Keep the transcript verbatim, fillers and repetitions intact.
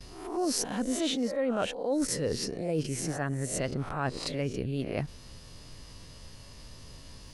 Well, her position is very much altered, Lady Susanna had said in private to Lady Amelia.